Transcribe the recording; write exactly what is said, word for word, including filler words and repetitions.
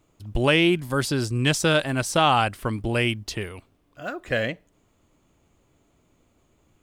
Blade versus Nissa and Assad from Blade two. Okay.